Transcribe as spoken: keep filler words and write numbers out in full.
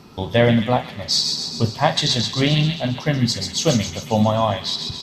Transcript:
there in the blackness, with patches of green and crimson swimming before my eyes.